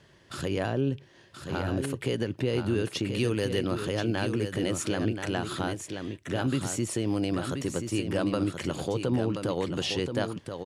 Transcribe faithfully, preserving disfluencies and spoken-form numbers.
חייל, המפקד על פי העדויות שהגיעו לידינו, החייל נהג להיכנס למקלחת, גם בבסיס האימונים החטיבתי, גם במקלחות המאולתרות בשטח.